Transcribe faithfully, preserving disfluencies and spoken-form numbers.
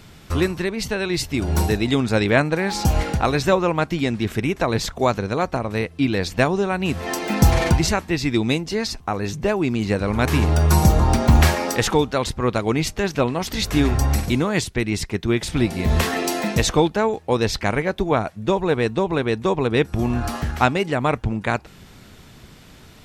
L'entrevista de l'estiu, de dilluns a divendres, a les deu del matí i en diferit a les quatre de la tarda i les deu de la nit. Dissabtes i diumenges a les deu i mitja del matí. Escolta els protagonistes del nostre estiu i no esperis que t'ho expliquin. Escolta-ho o descarrega-t'ho a w w w punt ametlla mar punt cat